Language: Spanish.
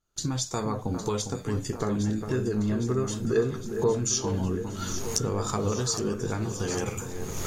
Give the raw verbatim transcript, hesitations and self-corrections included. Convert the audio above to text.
La misma estaba compuesta principalmente de miembros del Komsomol, trabajadores y veteranos de guerra.